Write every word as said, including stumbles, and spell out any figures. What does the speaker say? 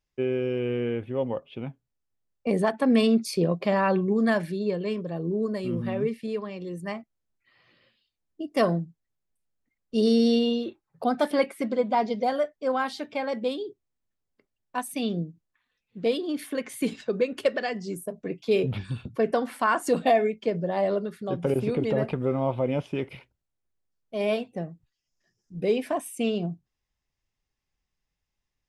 Você viu a morte, né? Exatamente, é o que a Luna via, lembra? A Luna e o Uhum. Harry viam eles, né? Então, e quanto à flexibilidade dela, eu acho que ela é bem, assim, bem inflexível, bem quebradiça, porque foi tão fácil o Harry quebrar ela no final E do parecia que ele filme, tava né? quebrando uma varinha seca. É, então, bem facinho.